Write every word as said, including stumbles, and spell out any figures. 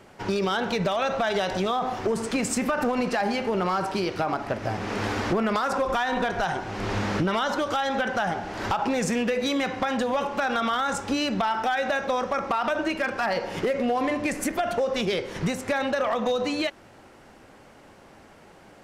ईमान की दौलत पाई जाती हो, उसकी सिफत होनी चाहिए कि वो नमाज की इकामत करता है, वो नमाज को कायम करता है, नमाज को कायम करता है, अपनी ज़िंदगी में पंज वक्त नमाज की बाकायदा तौर पर पाबंदी करता है। एक मोमिन की सिफत होती है जिसके अंदर उबूदियत